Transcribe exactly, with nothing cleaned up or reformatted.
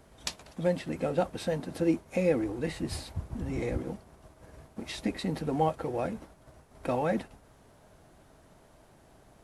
Eventually it goes up the centre to the aerial. This is the aerial, which sticks into the microwave guide.